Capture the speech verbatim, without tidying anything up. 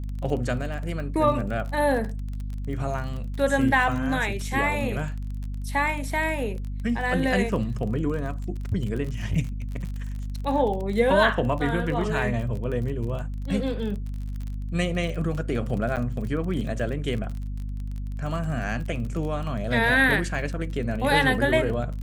อ๋อผมจำได้แล้วที่มันเป็นเหมือนแบบเออมีพลังตัวดำๆหน่อยใช่ใช่ใช่อันนั้นเลยอันนี้ผมผมไม่รู้เลยนะผู้หญิงก็เล่นใช่โอ้โหเยอะเพราะว่าผมมาเป็นเพื่อนเป็นผู้ชายไงผมก็เลยไม่รู้ว่าในในอุดมคติของผมแล้วกันผมคิดว่าผู้หญิงอาจจะเล่นเกมแบบทำอาหารแต่งตัวหน่อยอะไรเงี้ยแล้วผู้ชายก็ชอบเล่นเกมแนวนี้ก็เลยไม่รู้เลยว่า